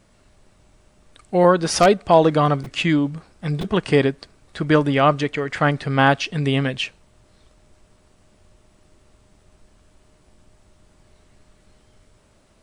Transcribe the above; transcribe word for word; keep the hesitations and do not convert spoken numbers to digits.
Or the side polygon of the cube and duplicate it to build the object you're trying to match in the image.